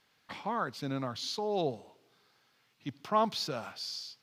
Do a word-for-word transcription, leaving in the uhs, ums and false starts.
hearts and in our soul. He prompts us